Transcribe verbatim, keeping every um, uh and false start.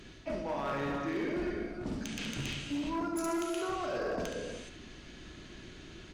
Come on, dude. What a nut.